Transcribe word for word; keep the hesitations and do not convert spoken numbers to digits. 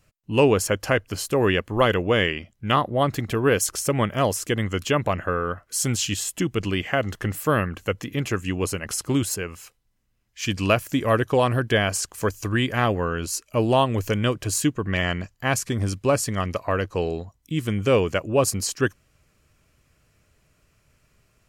Lois had typed the story up right away, not wanting to risk someone else getting the jump on her, since she stupidly hadn't confirmed that the interview was an exclusive. She'd left the article on her desk for three hours, along with a note to Superman asking his blessing on the article, even though that wasn't strict.